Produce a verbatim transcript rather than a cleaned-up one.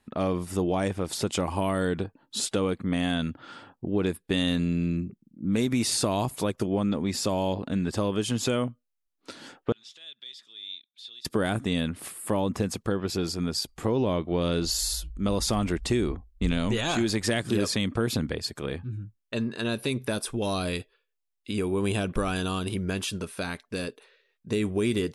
of the wife of such a hard, stoic man would have been maybe soft, like the one that we saw in the television show. But instead, basically, Selyse Baratheon, for all intents and purposes in this prologue, was Melisandre too. You know, yeah. She was exactly yep. the same person, basically. Mm-hmm. And and I think that's why, you know, when we had Brian on, he mentioned the fact that they waited